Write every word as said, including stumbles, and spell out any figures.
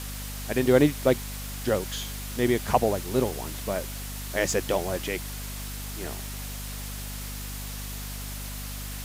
I didn't do any, like, jokes. Maybe a couple, like, little ones, but like I said, don't let Jake, you know,